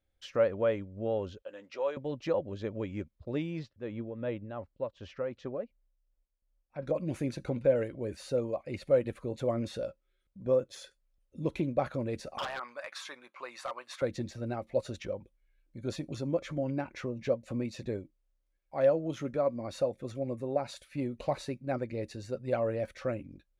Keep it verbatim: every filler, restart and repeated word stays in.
straight away was an enjoyable job? Was it, were you pleased that you were made nav plotter straight away? I've got nothing to compare it with, so it's very difficult to answer. But looking back on it, I am extremely pleased I went straight into the nav plotter's job, because it was a much more natural job for me to do. I always regard myself as one of the last few classic navigators that the R A F trained.